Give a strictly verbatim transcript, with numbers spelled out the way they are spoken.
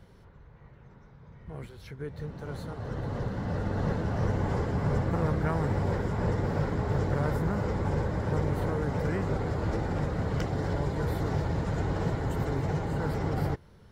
Может ще бъде интересантно. Първа брама е празна, там условие три.